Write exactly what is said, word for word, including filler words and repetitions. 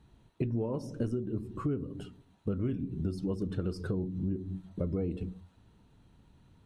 It was as if it quivered, but really this was a telescope vibrating.